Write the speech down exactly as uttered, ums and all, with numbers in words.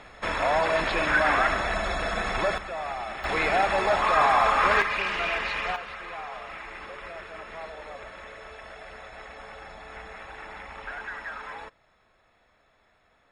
All engine running. Liftoff. We have a liftoff. thirty-two minutes past the hour. Liftoff on Apollo eleven.